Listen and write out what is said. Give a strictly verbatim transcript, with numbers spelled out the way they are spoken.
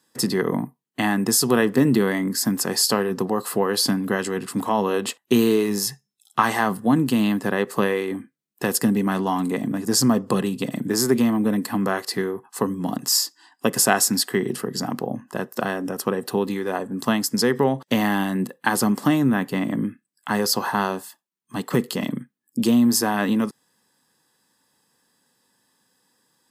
to do, and this is what I've been doing since I started the workforce and graduated from college, is I have one game that I play that's going to be my long game. Like, this is my buddy game. This is the game I'm going to come back to for months. Like Assassin's Creed, for example. That I, that's what I've told you that I've been playing since April. And as I'm playing that game, I also have my quick game. Games that, you know,